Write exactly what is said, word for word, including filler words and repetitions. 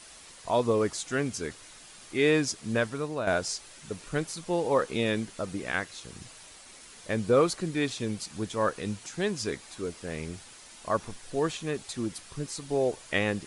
although extrinsic, is nevertheless the principle or end of the action, and those conditions which are intrinsic to a thing are proportionate to its principle and